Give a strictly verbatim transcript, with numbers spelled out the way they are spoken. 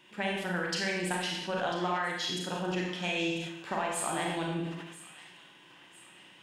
praying for her return. He's actually put a large, he's put a one hundred K price on anyone who